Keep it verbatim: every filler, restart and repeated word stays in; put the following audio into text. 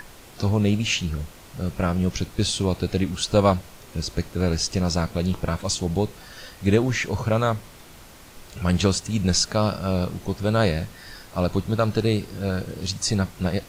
toho nejvyššího právního předpisu, a to je tedy ústava, respektive Listina základních práv a svobod, kde už ochrana manželství dneska ukotvena je, ale pojďme tam tedy říci na, na